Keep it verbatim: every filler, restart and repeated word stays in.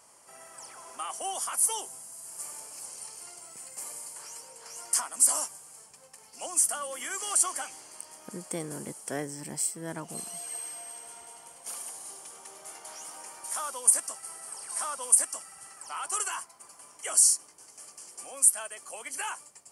魔法発動。頼むぞ。モンスターを融合召喚。安定のレッドアイズラッシュドラゴン。カードをセット。カードをセット。バトルだ。よし。モンスターで攻撃だ。